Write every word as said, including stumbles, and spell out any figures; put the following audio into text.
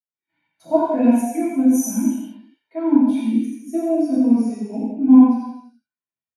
trois place Urbain cinq, quarante-huit, zéro zéro zéro, Mantes.